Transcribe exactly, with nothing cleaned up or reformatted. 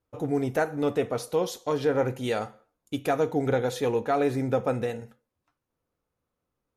La comunitat no té pastors o jerarquia, i cada congregació local és independent.